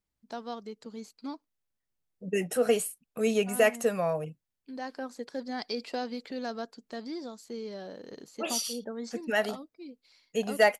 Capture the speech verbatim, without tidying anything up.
d'avoir des touristes, non? De touristes. Oui, Ah, exactement, oui. d'accord, c'est très bien. Et tu as vécu là-bas toute ta vie, genre c'est euh, c'est Oui, ton pays d'origine? toute ma Ah, vie. ok. Ok.